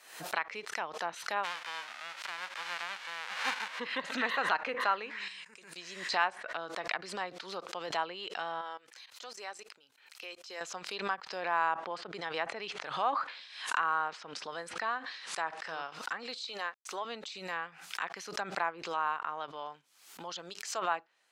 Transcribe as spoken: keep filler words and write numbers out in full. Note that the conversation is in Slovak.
Praktická otázka. Sme sa zakecali, keď vidím čas, tak aby sme aj tu zodpovedali. Čo s jazykmi? Keď som firma, ktorá pôsobí na viacerých trhoch a som slovenská, tak angličtina, slovenčina, aké sú tam pravidlá, alebo môžem mixovať.